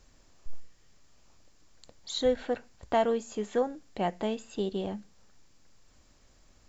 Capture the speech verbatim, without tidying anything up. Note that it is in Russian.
шифр второй сезон пятая серия